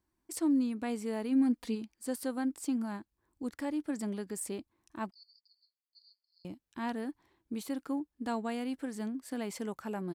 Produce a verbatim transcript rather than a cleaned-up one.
बै समनि बायजोआरि मन्थ्रि जस'वन्त सिंहआ उदखारिफोरजों लोगोसे आफगानिस्तानआव दावबायो आरो बिसोरखौ दावबायारिफोरजों सोलाय सोल' खालामो।